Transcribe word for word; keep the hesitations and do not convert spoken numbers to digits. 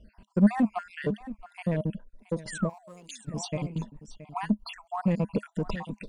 The man nodded, and, with a small wrench in his hand, went to one end of the tank.